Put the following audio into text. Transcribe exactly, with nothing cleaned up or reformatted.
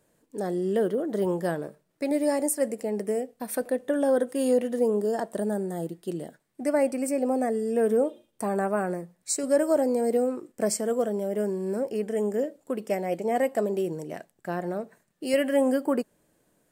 നല്ലൊരു ഡ്രിങ്കാണ്. പിന്നെ ഒരു കാര്യം ശ്രദ്ധിക്കേണ്ടത്, കഫക്കെട്ടുള്ളവർക്ക് ഈ ഒരു ഡ്രിങ്ക് അത്ര നന്നായിരിക്കില്ല. ഇത് വയറ്റിൽ ചെല്ലുമ്പോൾ നല്ലൊരു തണവാണ്. ഷുഗർ കുറഞ്ഞവരും പ്രഷർ കുറഞ്ഞവരും ഒന്നും ഈ ഡ്രിങ്ക് കുടിക്കാനായിട്ട് ഞാൻ റെക്കമെൻഡ് ചെയ്യുന്നില്ല. കാരണം ഈ ഒരു ഡ്രിങ്ക് കുടി